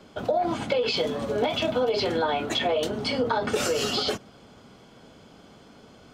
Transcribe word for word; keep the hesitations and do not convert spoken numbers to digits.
All stations, Metropolitan Line train to Uxbridge.